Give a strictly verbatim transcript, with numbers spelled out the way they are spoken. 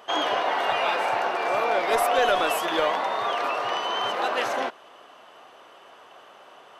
Respect là, Massilia.